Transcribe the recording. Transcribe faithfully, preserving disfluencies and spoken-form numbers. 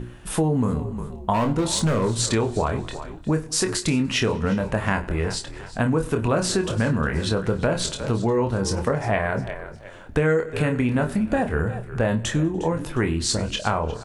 Full moon. On the snow still white, with sixteen children at the happiest, and with the blessed memories of the best the world has ever had, there can be nothing better than two or three such hours.